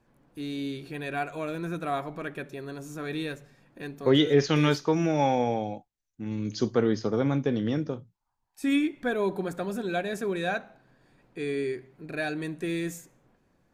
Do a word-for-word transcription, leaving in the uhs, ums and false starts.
y generar órdenes de trabajo para que atiendan esas averías. Entonces, Oye, eso no es como mm, supervisor de mantenimiento. sí, pero como estamos en el área de seguridad, eh, realmente es